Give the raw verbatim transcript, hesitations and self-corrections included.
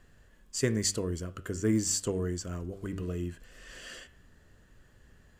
send these stories out, because these stories are what we believe